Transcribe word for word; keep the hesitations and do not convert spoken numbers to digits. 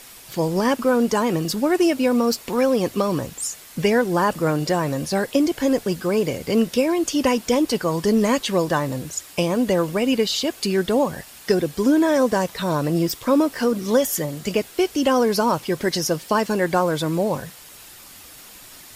For lab-grown diamonds worthy of your most brilliant moments. Their lab-grown diamonds are independently graded and guaranteed identical to natural diamonds, and they're ready to ship to your door. Go to Blue Nile dot com and use promo code LISTEN to get fifty dollars off your purchase of five hundred dollars or more.